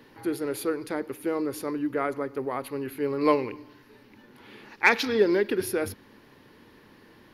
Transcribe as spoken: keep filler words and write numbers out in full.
in a certain type of film that some of you guys like to watch when you're feeling lonely. Actually, a naked assessment